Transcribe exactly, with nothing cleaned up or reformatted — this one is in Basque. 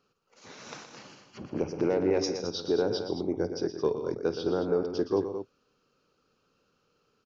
Gaztelaniaz eta euskaraz komunikatzeko gaitasuna neurtzeko